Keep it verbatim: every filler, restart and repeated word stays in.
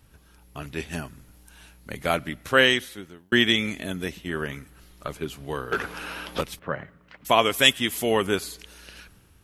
unto him. May God be praised through the reading and the hearing of his word. Let's pray. Father, thank you for this